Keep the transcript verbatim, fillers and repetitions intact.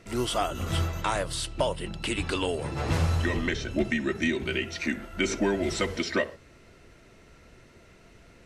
Dual silence. I have spotted Kitty Galore. Your mission will be revealed at H Q. This squirrel will self-destruct.